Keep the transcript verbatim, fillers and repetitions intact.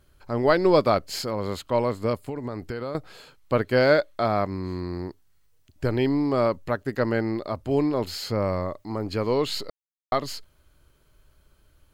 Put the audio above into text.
Enguany novetats a les escoles de Formentera perquè eh, tenim eh, pràcticament a punt els eh, menjadors.